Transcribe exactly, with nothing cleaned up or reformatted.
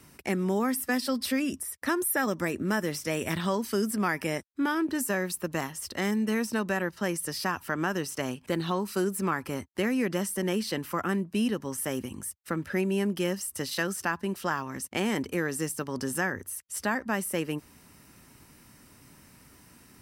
and more special treats. Come celebrate Mother's Day at Whole Foods Market. Mom deserves the best, and there's no better place to shop for Mother's Day than Whole Foods Market. They're your destination for unbeatable savings, from premium gifts to show-stopping flowers and irresistible desserts. Start by saving